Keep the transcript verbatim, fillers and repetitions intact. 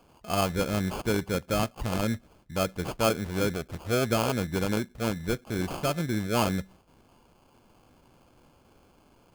uh, the understood at that time that the Spartans were able to hold on and get an eight-point victory, seven to one,